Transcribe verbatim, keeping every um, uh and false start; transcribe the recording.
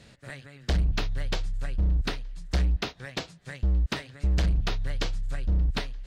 vem, vem, vem, vem, vem, vem, vem, vem, vem, vem, vem, vem, vem, vem, vem.